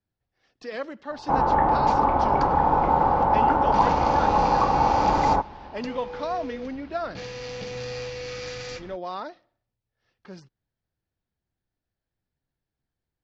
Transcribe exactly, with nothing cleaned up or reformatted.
to every person that you gossip to, and you're going to bring it right. And you're going to call me when you're done. You know why? Because